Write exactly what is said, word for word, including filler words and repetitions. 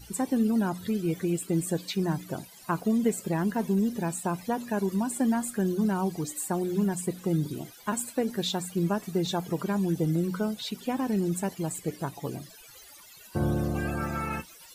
Țată în luna aprilie că este însărcinată. Acum despre Anca Dumitra s-a aflat că ar urma să nască în luna august sau în luna septembrie, astfel că și-a schimbat deja programul de muncă și chiar a renunțat la spectacole.